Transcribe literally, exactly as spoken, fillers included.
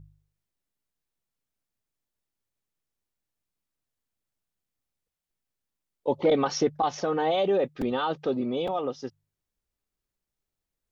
Ok, ma se passa un aereo è più in alto di me o allo stesso?